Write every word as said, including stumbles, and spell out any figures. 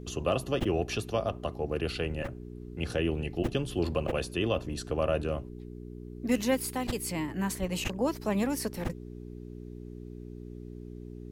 государства и общества от такого решения. Михаил Никулкин, служба новостей Латвийского радио. Бюджет столицы на следующий год планируется утвердить.